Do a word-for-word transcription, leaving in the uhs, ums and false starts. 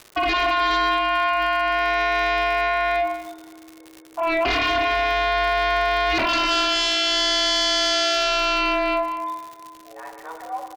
Non comfortable?